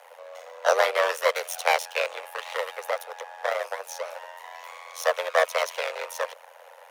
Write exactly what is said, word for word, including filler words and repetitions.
All I know is that it's Task Canyon for sure, because that's what the plan once said. Something about Task Canyon, something...